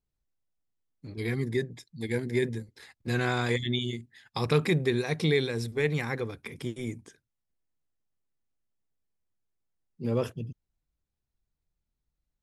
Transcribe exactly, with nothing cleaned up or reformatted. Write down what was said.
ده جامد جدا، ده جامد جدا. ده انا يعني اعتقد الاكل الاسباني عجبك اكيد. يا بختك.